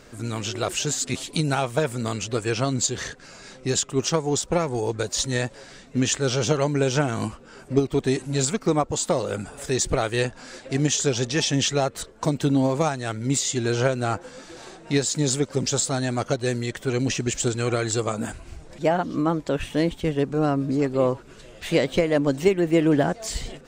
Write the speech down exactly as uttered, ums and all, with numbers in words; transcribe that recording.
Wewnątrz dla wszystkich i na wewnątrz do wierzących jest kluczową sprawą obecnie. Myślę, że Jérôme Lejeune był tutaj niezwykłym apostołem w tej sprawie i myślę, że dziesięć lat kontynuowania misji Lejeune'a jest niezwykłym przesłaniem Akademii, które musi być przez nią realizowane. Ja mam to szczęście, że byłam jego przyjacielem od wielu, wielu lat.